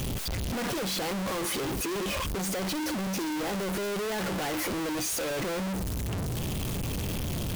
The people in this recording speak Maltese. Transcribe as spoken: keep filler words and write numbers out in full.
Ma kienx hemm konflitti, iżda ġiet mogħtija doveri akbar fil-Ministeru.